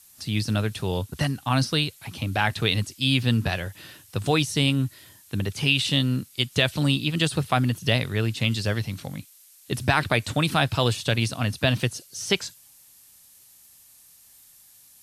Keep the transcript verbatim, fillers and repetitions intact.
to use another tool. But then honestly, I came back to it and it's even better. The voicing, the meditation, it definitely, even just with five minutes a day, it really changes everything for me. It's backed by twenty-five published studies on its benefits, six